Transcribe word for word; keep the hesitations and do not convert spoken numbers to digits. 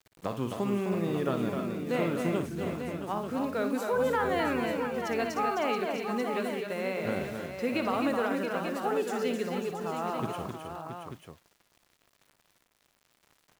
나도 손이라는 네, 손을 쓴 적 있어요. 네, 네. 아 그러니까요. 그 손이라는 제가 처음에 이렇게 보내드렸을 때 네. 되게 마음에 들어 하셨더라고요. 손이 주제인 게 너무 좋다. 그렇죠, 그렇죠, 그렇죠.